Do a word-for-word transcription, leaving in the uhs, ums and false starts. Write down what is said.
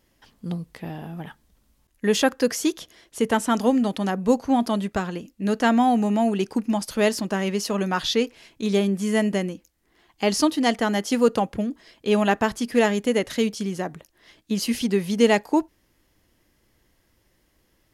Donc euh, voilà. Le choc toxique, c'est un syndrome dont on a beaucoup entendu parler, notamment au moment où les coupes menstruelles sont arrivées sur le marché, il y a une dizaine d'années. Elles sont une alternative aux tampons et ont la particularité d'être réutilisables. Il suffit de vider la coupe